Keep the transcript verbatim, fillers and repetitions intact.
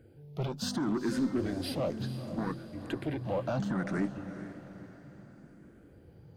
But it still isn't within sight, or, to put it more accurately,